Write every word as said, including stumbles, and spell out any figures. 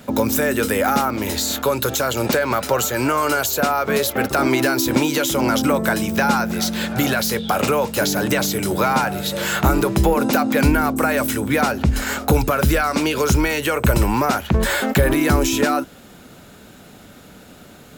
O concello de Ames, conto chas nun tema por se non as sabes. Bertamírán, Semillas son as localidades, vilas e parroquias, aldeas e lugares. Ando por Tapia na praia fluvial, cun par de amigos mellor que no mar. Quería un xeado